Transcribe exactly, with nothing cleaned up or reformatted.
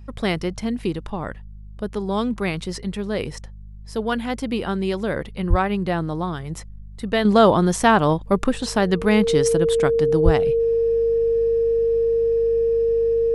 were planted ten feet apart, but the long branches interlaced, so one had to be on the alert in riding down the lines to bend low on the saddle or push aside the branches that obstructed the way.